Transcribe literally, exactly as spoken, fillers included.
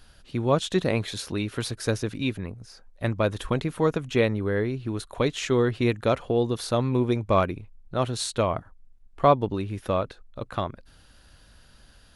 He watched it anxiously for successive evenings, and by the twenty-fourth of January he was quite sure he had got hold of some moving body, not a star. Probably, he thought, a comet.